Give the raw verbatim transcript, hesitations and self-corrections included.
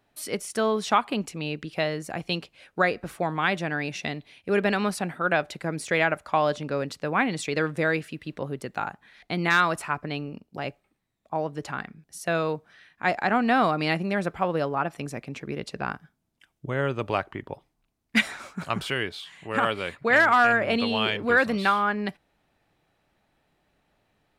it's still shocking to me because I think right before my generation, it would have been almost unheard of to come straight out of college and go into the wine industry. There were very few people who did that. And now it's happening like all of the time. So I, I don't know. I mean, I think there's a, probably a lot of things that contributed to that. Where are the Black people? I'm serious. Where are they? Where in, are in any, where business? Are the non